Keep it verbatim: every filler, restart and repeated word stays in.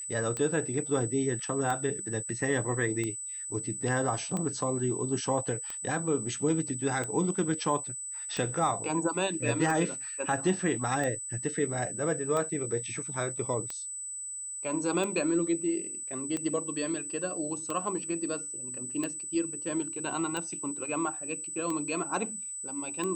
يعني لو تقدر تجيب له هديه ان شاء الله يا عم، بلبسها بربع جنيه وتديها له عشان هو بتصلي، وقول له شاطر يا عم، مش مهم تديله حاجه، قول له كلمه شاطر، شجعه. كان زمان يعني دي بيعملوا هيف... كده، كان هتفرق معاه، هتفرق معاه، انما دلوقتي ما بقتش اشوف الحاجات دي خالص. كان زمان بيعملوا جدي، كان جدي برضو بيعمل كده. والصراحة مش جدي بس، يعني كان في ناس كتير بتعمل كده. أنا نفسي كنت بجمع حاجات كتير أوي من الجامع. عارف لما كان